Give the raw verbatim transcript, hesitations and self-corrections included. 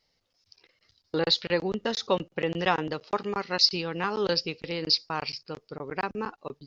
Les preguntes comprendran de forma racional les diferents parts del programa objecte.